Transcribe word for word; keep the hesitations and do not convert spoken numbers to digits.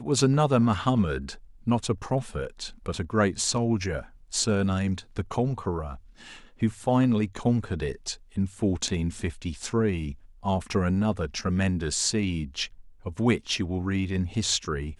was another Muhammad, not a prophet, but a great soldier, surnamed the Conqueror, who finally conquered it in fourteen fifty-three after another tremendous siege, of which you will read in history